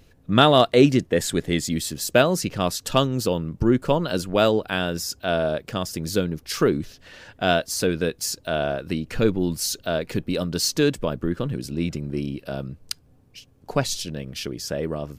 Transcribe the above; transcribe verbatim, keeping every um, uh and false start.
Malar aided this with his use of spells. He cast Tongues on Brucon, as well as uh, casting Zone of Truth, uh, so that uh, the kobolds uh, could be understood by Brucon, who was leading the um, questioning, shall we say, rather